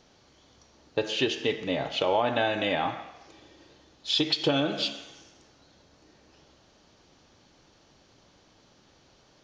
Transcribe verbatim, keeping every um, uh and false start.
That's just nip now. So I know now, six turns,